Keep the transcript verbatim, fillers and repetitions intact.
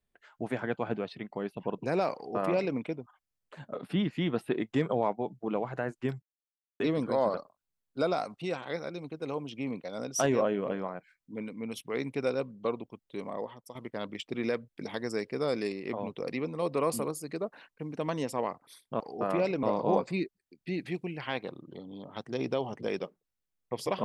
وفي حاجات واحد وعشرين كويسه برضو. لا لا، وفي اقل من كده. ففي في بس الجيم او عب- لو واحد عايز جيم جيمنج الرينج ده. اه. لا لا، في حاجات اقل من كده اللي هو مش جيمنج. يعني انا لسه ايوه جايب ايوه ايوه عارف. من من اسبوعين كده لاب، برضو كنت مع واحد صاحبي كان بيشتري لاب لحاجه زي كده لابنه اه. تقريبا، اللي هو دراسه م. بس كده. كان ب ثمانية سبعة. اه وفي اه اقل من- اه هو اه في في في كل حاجه، يعني هتلاقي ده وهتلاقي ده. فبصراحه